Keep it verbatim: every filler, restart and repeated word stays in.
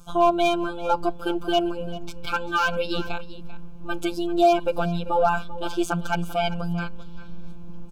พ่อแม่มึงแล้วก็เพื่อนๆมึงทางงานไว้อีกอะมันจะยิ่งแย่ไปกว่านี้ปะวะและที่สำคัญแฟนมึงอะ